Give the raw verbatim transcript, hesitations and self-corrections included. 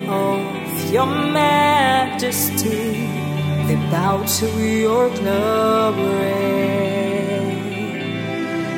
of your majesty, they bow to your glory.